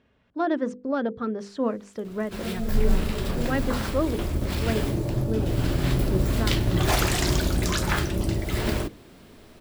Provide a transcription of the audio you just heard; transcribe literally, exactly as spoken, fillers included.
Blood of his blood upon the sword stood red but never dry. He wiped it slowly till the blade was fluid. He sighed.